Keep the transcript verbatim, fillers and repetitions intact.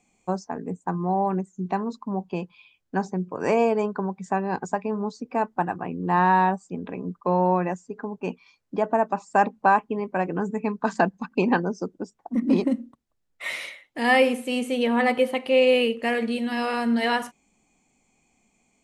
al desamor, necesitamos como que nos empoderen, como que salga, saquen música para bailar, sin rencor, así como que ya para pasar página y para que nos dejen pasar página a nosotros también. Ay, sí, sí, ojalá que saque Karol G nueva- nuevas